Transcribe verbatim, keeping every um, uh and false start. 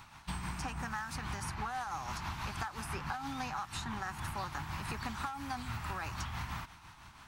take them out of this world if that was the only option left for them. If you can harm them, great.